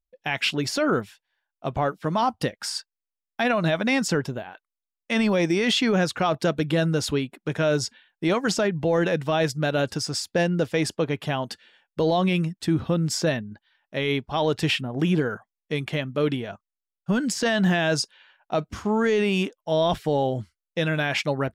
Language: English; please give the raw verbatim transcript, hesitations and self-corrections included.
actually serve, apart from optics? I don't have an answer to that. Anyway, the issue has cropped up again this week because the Oversight Board advised Meta to suspend the Facebook account belonging to Hun Sen, a politician, a leader in Cambodia. Hun Sen has a pretty awful international reputation.